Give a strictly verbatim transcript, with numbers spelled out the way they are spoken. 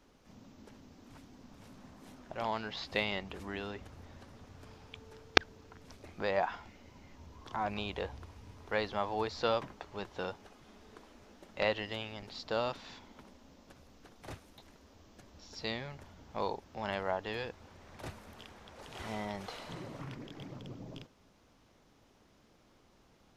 I don't understand really. But yeah, I need to raise my voice up with the editing and stuff soon. Oh, whenever I do it. And